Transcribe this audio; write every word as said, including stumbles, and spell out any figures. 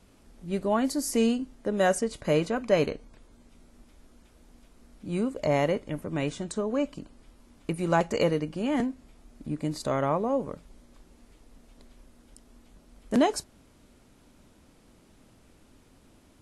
you're going to see the message page updated. You've added information to a wiki. If you'd like to edit again, you can start all over. The next